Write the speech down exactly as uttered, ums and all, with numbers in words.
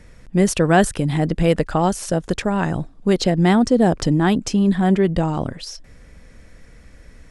Mister Ruskin had to pay the costs of the trial, which had mounted up to nineteen hundred dollars.